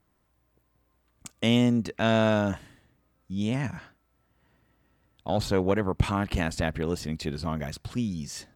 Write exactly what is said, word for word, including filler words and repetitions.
And, uh, yeah. Also, whatever podcast app you're listening to this on, guys, please